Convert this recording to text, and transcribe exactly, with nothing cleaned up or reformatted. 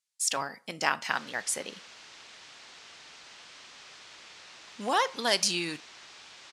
store in downtown New York City. What led you